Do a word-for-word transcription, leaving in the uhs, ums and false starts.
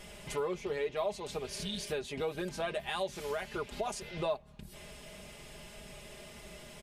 For Osterhage, also some assist as she goes inside to Allison Recker, plus the